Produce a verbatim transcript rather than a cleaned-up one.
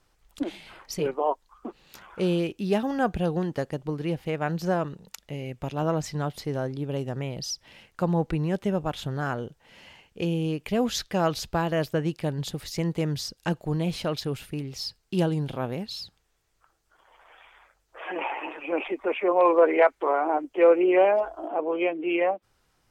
Sí. És bo. Eh, hi ha una pregunta que et voldria fer abans de eh, parlar de la sinopsi del llibre i de més. Com a opinió teva personal, eh, creus que els pares dediquen suficient temps a conèixer els seus fills i a l'inrevés? És una situació molt variable. En teoria, avui en dia,